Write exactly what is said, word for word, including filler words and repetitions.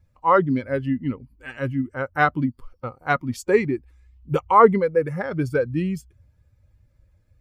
argument, as you, you know, as you aptly, uh, aptly stated, the argument they have is that these